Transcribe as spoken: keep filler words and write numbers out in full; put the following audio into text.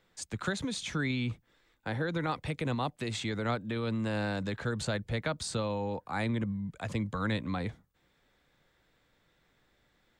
The Christmas tree, I heard they're not picking them up this year. They're not doing the the curbside pickup, so I'm going to, I think, burn it in my